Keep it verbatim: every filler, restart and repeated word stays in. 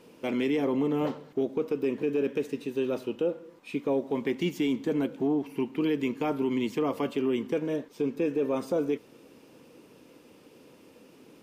Armeria română cu o cotă de încredere peste cincizeci la sută și ca o competiție internă cu structurile din cadrul Ministerului Afacerilor Interne sunteți devansați de